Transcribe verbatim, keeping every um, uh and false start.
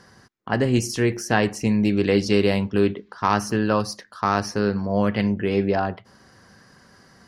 Other historic sites in the village area include Castlelost Castle, moat and graveyard.